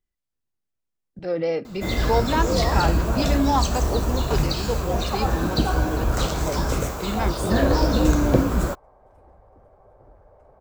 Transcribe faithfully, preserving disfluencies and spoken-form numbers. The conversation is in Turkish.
Böyle bir problem çıkardı. Biri muhakkak o grup ödevinde ortayı bulmak zorunda kalır. Bilmem size de oluyor mu?